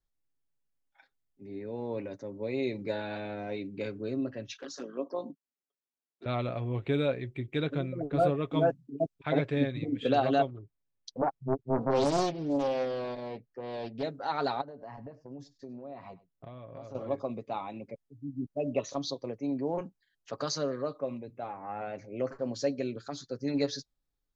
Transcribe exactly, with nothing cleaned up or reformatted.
فيولا. طب وايه يبقى؟ يبقى هيجوين ما كانش كسر الرقم. لا لا، هو كده يمكن كده كان كسر رقم حاجة تاني مش لا لا الرقم. لا، هيجوين آه، ك- جاب اعلى عدد اهداف في موسم واحد. اه كسر اه ايوه. الرقم بتاع انه كان مسجل خمسة وثلاثين جون، فكسر الرقم بتاع اللي هو كان مسجل ب خمسة وثلاثين، جاب